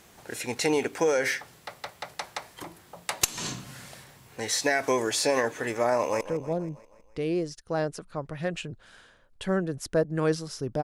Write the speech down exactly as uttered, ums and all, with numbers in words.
But if you continue to push, they snap over center pretty violently. After one dazed glance of comprehension, turned and sped noiselessly back.